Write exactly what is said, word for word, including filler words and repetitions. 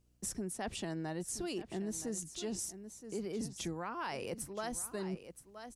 misconception that it's sweet, and this is just, and this is it is dry. It's less than it's less